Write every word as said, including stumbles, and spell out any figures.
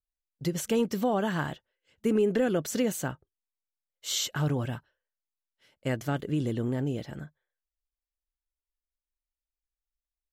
Du ska inte vara här. Det är min bröllopsresa. Shh, Aurora. Edvard ville lugna ner henne.